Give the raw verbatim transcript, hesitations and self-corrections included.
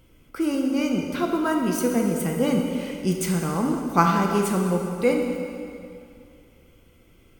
퀴에 있는 터브먼 미술관에서는 이처럼 과학이 접목된